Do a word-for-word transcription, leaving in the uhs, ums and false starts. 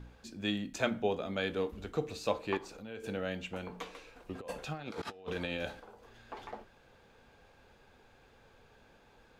The temp board that I made up with a couple of sockets, an earthing arrangement. We've got a tiny little board in here.